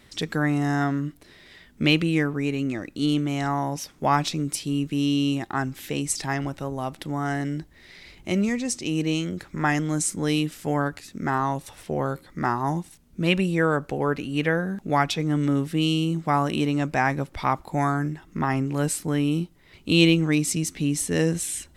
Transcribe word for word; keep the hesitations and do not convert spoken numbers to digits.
Instagram. Maybe you're reading your emails, watching T V, on FaceTime with a loved one, and you're just eating mindlessly, fork, mouth, fork, mouth. Maybe you're a bored eater, watching a movie while eating a bag of popcorn mindlessly, eating Reese's Pieces.